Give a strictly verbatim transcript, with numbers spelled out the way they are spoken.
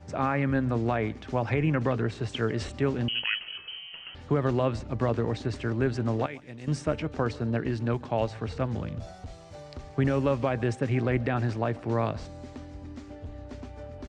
I am in the light, while hating a brother or sister is still in. Whoever loves a brother or sister lives in the light, and in such a person there is no cause for stumbling. We know love by this, that he laid down his life for us.